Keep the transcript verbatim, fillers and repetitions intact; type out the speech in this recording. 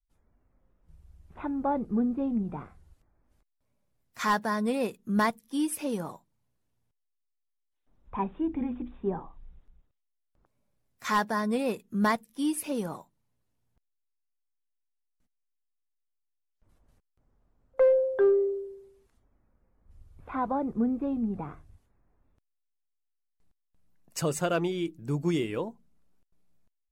삼 번 문제입니다. 가방을 맡기세요. 다시 들으십시오. 가방을 맡기세요. 사 번 문제입니다. 저 사람이 누구예요?